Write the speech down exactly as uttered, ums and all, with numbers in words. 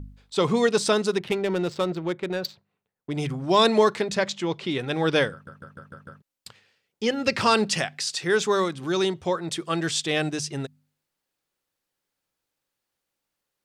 So who are the sons of the kingdom and the sons of wickedness? We need one more contextual key, and then we're there. In the context, here's where it's really important to understand this in the